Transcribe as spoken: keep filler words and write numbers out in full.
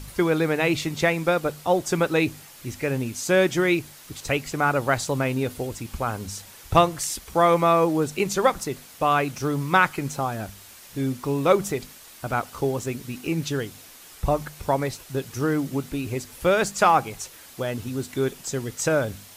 through Elimination Chamber, but ultimately he's going to need surgery, which takes him out of WrestleMania forty plans. Punk's promo was interrupted by Drew McIntyre, who gloated about causing the injury. Punk promised that Drew would be his first target when he was good to return.